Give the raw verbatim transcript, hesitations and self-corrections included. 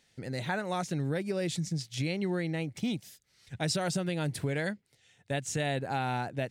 and they hadn't lost in regulation since January nineteenth. I saw something on Twitter that said uh, that